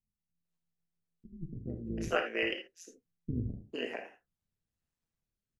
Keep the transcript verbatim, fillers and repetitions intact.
It's like the yeah.